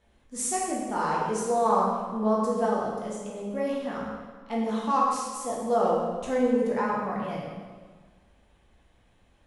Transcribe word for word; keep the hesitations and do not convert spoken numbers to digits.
The second thigh is long and well developed as in a greyhound, and the hocks set low, turning with their outboard in.